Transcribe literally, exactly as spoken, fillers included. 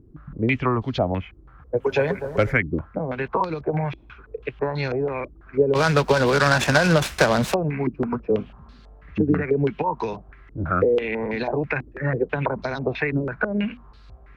Ministro, lo escuchamos. ¿Me escucha bien? Perfecto. No, de todo lo que hemos este año ido dialogando con el gobierno nacional no se avanzó mucho, mucho. Yo diría que muy poco. Uh-huh. Eh, las rutas que están reparándose y no lo están.